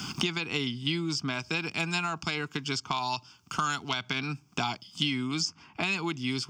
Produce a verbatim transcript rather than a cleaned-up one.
give it a use method, and then our player could just call current weapon dot use, and it would use